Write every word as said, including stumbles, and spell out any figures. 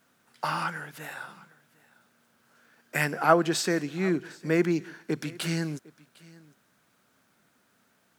Honor them. And I would just say to you, maybe it begins